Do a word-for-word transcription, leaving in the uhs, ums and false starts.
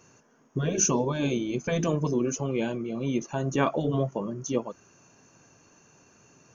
为首位以非政府组织成员名义参加欧盟访问计划的。